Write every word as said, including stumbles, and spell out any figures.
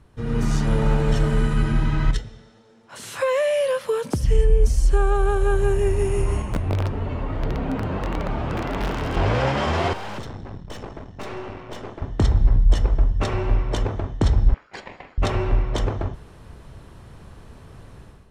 Afraid of what's inside.